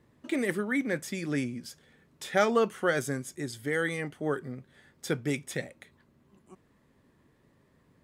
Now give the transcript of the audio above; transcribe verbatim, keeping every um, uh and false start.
If you're reading the tea leaves, telepresence is very important to big tech.